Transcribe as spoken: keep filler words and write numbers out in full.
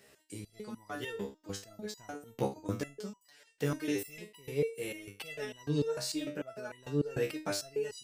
y que como gallego pues tengo que estar un poco contento, tengo que decir que eh, queda en la duda, siempre va a quedar en la duda de qué pasaría si